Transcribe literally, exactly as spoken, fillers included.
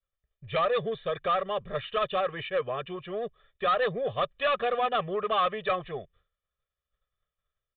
જ્યારે હું સરકારમાં ભ્રષ્ટાચાર વિશે વાંચું છું, ત્યારે હું હત્યા કરવાના મૂડમાં આવી જાઉં છું.